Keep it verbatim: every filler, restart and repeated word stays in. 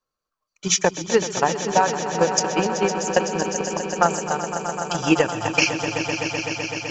Die stabile Seitenlage gehört zu den Lebensalternativen, die jeder beherrscht.